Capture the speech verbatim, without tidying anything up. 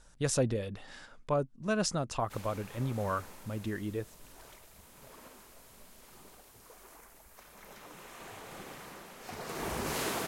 Yes, I did. But let us not talk about it anymore, my dear Edith.